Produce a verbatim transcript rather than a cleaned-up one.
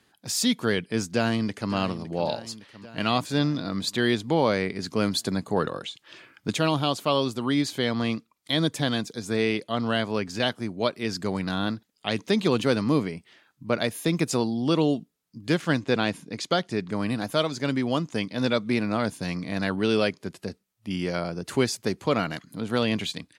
A secret is dying to come out of the walls, and often a mysterious boy is glimpsed in the corridors. The Charnel House follows the Reeves family and the Tennants as they unravel exactly what is going on. I think you'll enjoy the movie, but I think it's a little different than I expected going in. I thought it was going to be one thing, ended up being another thing, and I really liked the the the, uh, the twist that they put on it. It was really interesting.